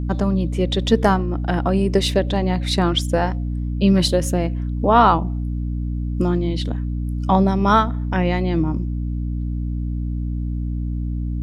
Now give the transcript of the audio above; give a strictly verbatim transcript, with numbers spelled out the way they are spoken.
Adonicję, czy czytam o jej doświadczeniach w książce i myślę sobie, wow, no nieźle. Ona ma, a ja nie mam.